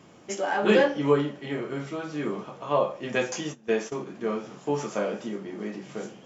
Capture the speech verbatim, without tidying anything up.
no it will it will influence you how if there's peace there's so your whole society will be very different